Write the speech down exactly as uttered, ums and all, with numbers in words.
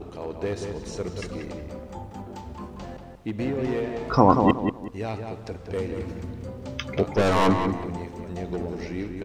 kao despot srpski i bio je jako trpeljiv kako u njegovom življu.